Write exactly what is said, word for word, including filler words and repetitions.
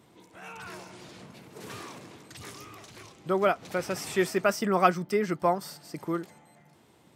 Donc voilà, enfin, ça, je sais pas s'ils l'ont rajouté, je pense, c'est cool.